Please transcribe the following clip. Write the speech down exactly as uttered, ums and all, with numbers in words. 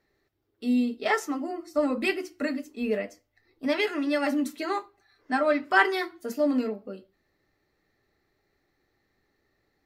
И я смогу снова бегать, прыгать и играть. И, наверное, меня возьмут в кино на роль парня со сломанной рукой.